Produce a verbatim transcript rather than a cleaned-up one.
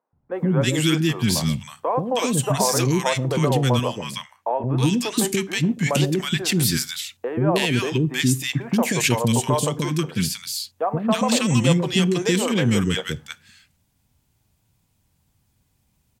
Ne güzel, ne güzel diyebilirsiniz buna. Daha sonra sizi arayıp takip eden olmaz ama. Aldığınız köpek büyük ihtimalle çipsizdir. Eve alıp besleyip iki üç hafta sonra sokaklatabilirsiniz. Yanlış anlamayın, bunu yapın diye söylemiyorum elbette.